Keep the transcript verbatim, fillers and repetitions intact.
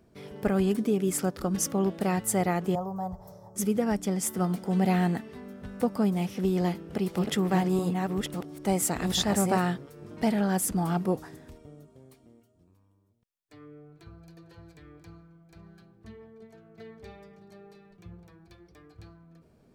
Projekt je výsledkom spolupráce Rádia Lumen s vydavateľstvom Qumrán. Pokojné chvíle pri počúvaní. Téza Avšarová, Perla z Moabu.